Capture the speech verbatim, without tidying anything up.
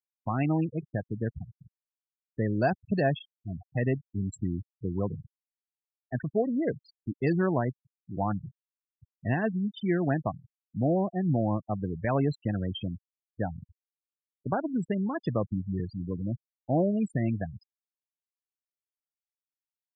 finally accepted their punishment. They left Kadesh and headed into the wilderness. And for forty years, the Israelites wandered. And as each year went on, more and more of the rebellious generation died. The Bible doesn't say much about these years in the wilderness, only saying that